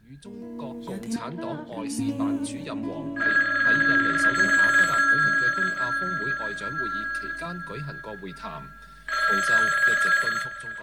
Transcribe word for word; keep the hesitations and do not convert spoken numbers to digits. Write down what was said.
與中國共產黨外事辦主任王毅喺印尼首都雅加達舉行嘅東亞峰會外長會議期間舉行過會談，澳洲一直敦促中國。